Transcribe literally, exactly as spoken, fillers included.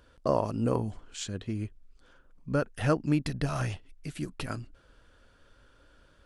"Ah, no," said he, "but help me to die, if you can."